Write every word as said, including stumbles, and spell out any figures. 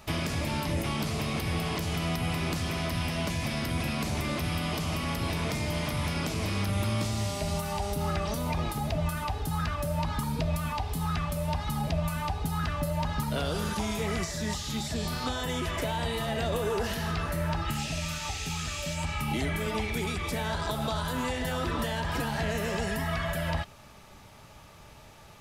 静まり帰ろう夢に見たお前の中へ